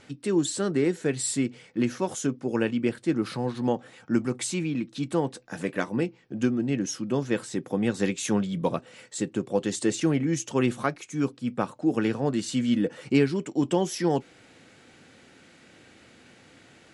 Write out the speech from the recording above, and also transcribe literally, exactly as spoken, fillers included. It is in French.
Au sein des F L C, les Forces pour la liberté et le changement, le bloc civil qui tente, avec l'armée, de mener le Soudan vers ses premières élections libres. Cette protestation illustre les fractures qui parcourent les rangs des civils et ajoute aux tensions